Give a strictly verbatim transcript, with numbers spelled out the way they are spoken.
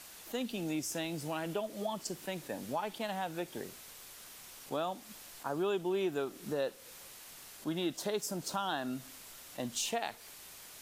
thinking these things when I don't want to think them? Why can't I have victory? Well, I really believe that, that we need to take some time and check